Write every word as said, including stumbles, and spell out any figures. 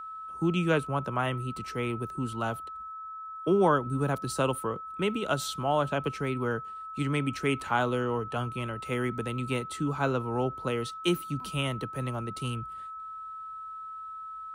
Who do you guys want the Miami Heat to trade with who's left? Or we would have to settle for maybe a smaller type of trade where you maybe trade Tyler or Duncan or Terry, but then you get two high-level role players if you can, depending on the team.